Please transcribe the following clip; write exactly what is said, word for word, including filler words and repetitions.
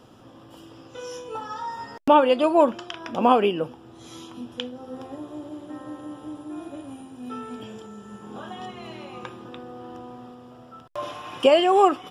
Vamos a abrir el yogur. Vamos a abrirlo. ¿Quiere yogur?